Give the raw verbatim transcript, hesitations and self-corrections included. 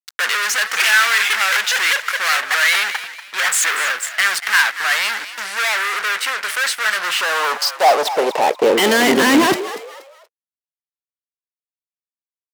But it was at the Bowery Poetry Club, right? Yes, it was. And it was packed, right? Yeah, there were two. The first run of the show, that was pretty packed. And I, I have...